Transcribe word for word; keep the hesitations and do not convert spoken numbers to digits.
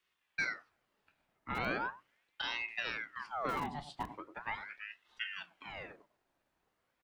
There's a stuffed bear.